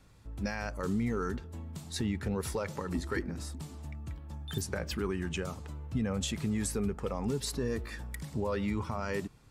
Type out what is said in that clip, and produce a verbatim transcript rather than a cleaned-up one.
Nat are mirrored so you can reflect Barbie's greatness, because that's really your job. You know, and she can use them to put on lipstick while you hide.